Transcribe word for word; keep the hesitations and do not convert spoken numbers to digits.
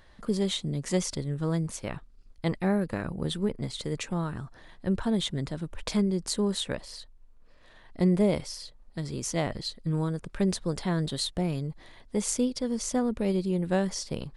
Inquisition existed in Valencia, and Arago was witness to the trial and punishment of a pretended sorceress. And this, as he says, in one of the principal towns of Spain, the seat of a celebrated university,